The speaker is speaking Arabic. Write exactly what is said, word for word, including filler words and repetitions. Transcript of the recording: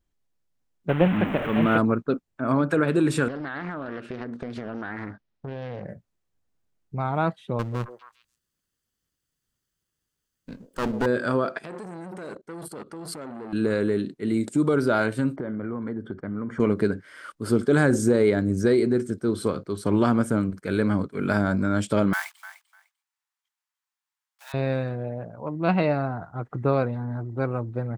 طب انت ك... طب انت ما مرتب، هو انت الوحيد اللي شغال معاها ولا في حد تاني شغال معاها؟ ك- ما اعرفش والله. طب هو حته ان انت توصل توصل لل- لل- لليوتيوبرز علشان تعمل لهم ايديت وتعمل لهم شغل وكده، وصلت لها ازاي؟ يعني ازاي قدرت توصل توصل لها مثلا وتكلمها وتقول لها ان انا اشتغل معاك؟ أه والله يا أقدار، يعني أقدار ربنا.